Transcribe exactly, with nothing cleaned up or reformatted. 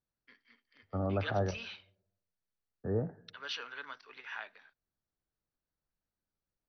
انا اقول لك حاجه. إجابتي ايه؟ يا باشا من غير ما تقولي حاجة.